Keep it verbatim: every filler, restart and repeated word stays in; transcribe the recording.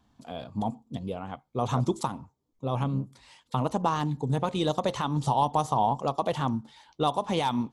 เอ่อม็อบอย่างเดียวนะครับเราทำทุกฝั่งเราทำฝั่งรัฐบาลกลุ่มไทยพรรคดีเราก็ไปทำสอปสเราก็ไปทำเราก็พยายาม